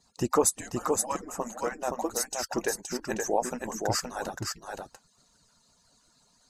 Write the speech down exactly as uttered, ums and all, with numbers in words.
Die Kostüme, die Kostüme von Kölner Kunststudenten entworfen und geschneidert. geschneidert.